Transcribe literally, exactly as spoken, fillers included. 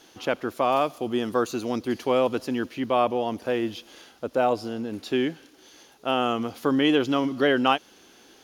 Chapter five, we'll be in verses one through twelve. It's in your Pew Bible on page one thousand two. Um, for me, there's no greater night.